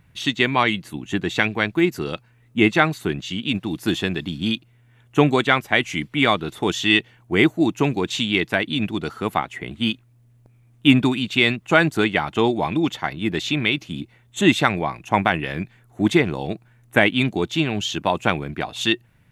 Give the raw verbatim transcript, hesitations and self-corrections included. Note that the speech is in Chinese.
世界贸易组织的相关规则，也将损及印度自身的利益。中国将采取必要的措施，维护中国企业在印度的合法权益。印度一间专责亚洲网络产业的新媒体智向网创办人胡建龙在英国《金融时报》撰文表示，